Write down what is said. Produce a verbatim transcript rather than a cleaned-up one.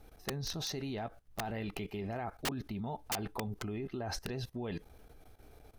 El descenso sería para el que quedara último al concluir las tres vueltas.